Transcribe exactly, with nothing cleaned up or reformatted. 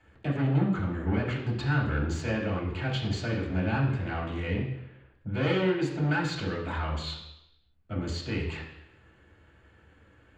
Every newcomer who entered the tavern said on catching sight of Madame Thénardier, "There is the master of the house." A mistake.